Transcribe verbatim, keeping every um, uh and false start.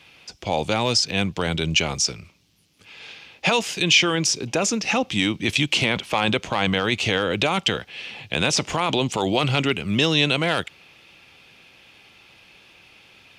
Paul Vallis and Brandon Johnson. Health insurance doesn't help you if you can't find a primary care doctor, and that's a problem for one hundred million Americans.